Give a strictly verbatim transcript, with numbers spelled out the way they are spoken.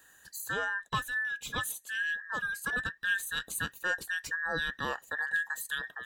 So, if you're interested, what are some of the basics that folks need to know about from a legal standpoint?